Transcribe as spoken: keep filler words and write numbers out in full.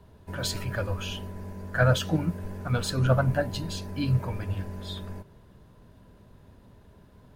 Classificadors, cadascun amb els seus avantatges i inconvenients.